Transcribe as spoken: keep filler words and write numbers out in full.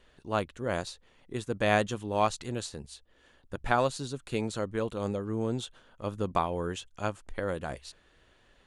like dress, is the badge of lost innocence. The palaces of kings are built on the ruins of the bowers of paradise.